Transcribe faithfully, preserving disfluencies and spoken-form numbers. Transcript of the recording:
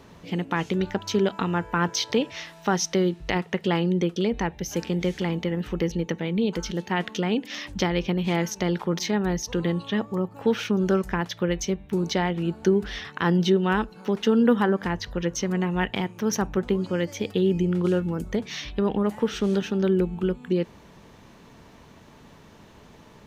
এখানে party makeup ছিল আমার পাঁচটে। ফার্স্টে একটা ক্লায়েন্ট দেখলে, তারপর সেকেন্ডের ক্লায়েন্টের আমি ফুটেজ নিতে পারিনি, এটা ছিল থার্ড ক্লায়েন্ট যার এখানে হেয়ার স্টাইল করছে আমার স্টুডেন্টরা। ওরা খুব সুন্দর কাজ করেছে, পূজা, ঋতু, আঞ্জুমা প্রচণ্ড ভালো কাজ করেছে, মানে আমার এত সাপোর্টিং করেছে এই দিনগুলোর মধ্যে, এবং ওরা খুব সুন্দর সুন্দর লুকগুলো ক্রিয়েট